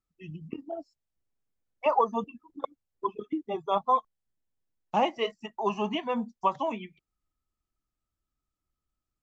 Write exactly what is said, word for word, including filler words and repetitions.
du, du business. Et aujourd'hui, aujourd'hui, les enfants, hein, c'est- c'est- aujourd'hui même, de toute façon, ils,